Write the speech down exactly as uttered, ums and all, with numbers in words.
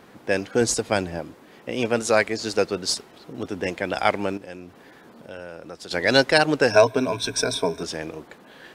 ten gunste van hem. En een van de zaken is dus dat we dus moeten denken aan de armen en uh, dat soort zaken. En elkaar moeten helpen om succesvol te zijn ook.